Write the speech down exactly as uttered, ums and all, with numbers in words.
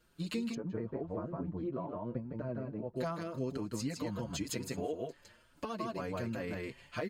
已經準備好返回伊朗，並帶領國家過渡至一個民主政府。巴列維近嚟喺